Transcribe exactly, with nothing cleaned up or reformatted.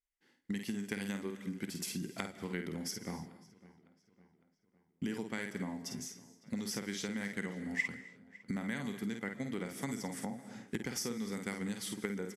mais qui n'était rien d'autre qu'une petite fille apeurée devant ses parents. Les repas étaient ma hantise. On ne savait jamais à quelle heure on mangerait. Ma mère ne tenait pas compte de la faim des enfants et personne n'osait intervenir sous peine d'être